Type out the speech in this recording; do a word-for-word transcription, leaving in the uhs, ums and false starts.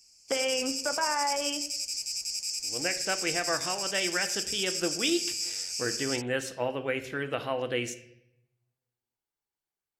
Thanks. Bye-bye. Well, next up we have our holiday recipe of the week. We're doing this all the way through the holidays